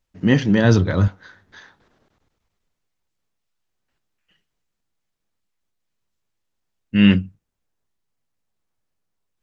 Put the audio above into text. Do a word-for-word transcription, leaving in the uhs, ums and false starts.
مية في المية عايز ارجع لها. امم